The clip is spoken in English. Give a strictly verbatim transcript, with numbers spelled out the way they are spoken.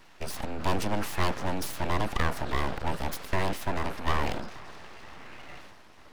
is in Benjamin Franklin's phonetic alphabet with its third phonetic vowel.